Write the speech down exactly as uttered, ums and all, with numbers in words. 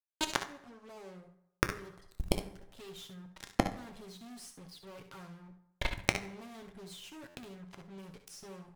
certain lower with implication upon his useless right arm, and a man whose sure aim had made it so.